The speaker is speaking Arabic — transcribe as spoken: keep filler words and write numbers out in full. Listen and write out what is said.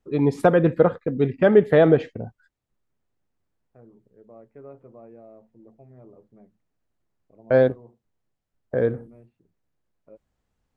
نستبعد الفراخ بالكامل فهي مش فراخ. حلو، يبقى كده تبقى يا في اللحوم يا الأسماك طالما حلو. غيره. حلو. ماشي.